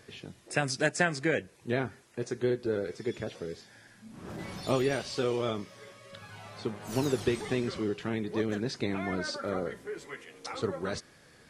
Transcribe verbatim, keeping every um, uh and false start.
Sounds that sounds good. Yeah, it's a good uh, it's a good catchphrase. Oh yeah, so um, so one of the big things we were trying to do in this game was uh, sort of rest.